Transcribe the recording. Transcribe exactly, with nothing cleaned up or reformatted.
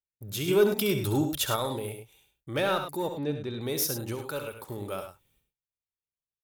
जीवन की धूप छांव में मैं आपको अपने दिल में संजो कर रखूंगा।